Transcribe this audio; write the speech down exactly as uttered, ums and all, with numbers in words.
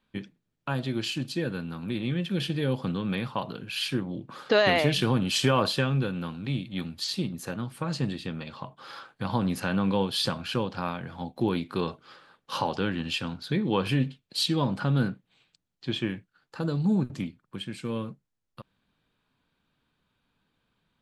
爱这个世界的能力，因为这个世界有很多美好的事物，有些对，时候你需要相应的能力、勇气，你才能发现这些美好，然后你才能够享受它，然后过一个好的人生。所以我是希望他们，就是他的目的不是说